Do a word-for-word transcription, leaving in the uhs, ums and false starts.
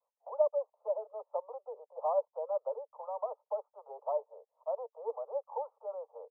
Budapest શહેરનો સમૃદ્ધ ઇતિહાસ તેના દરેક ખૂણામાં સ્પષ્ટ દેખાય છે અને તે મને ખુશ કરે છે.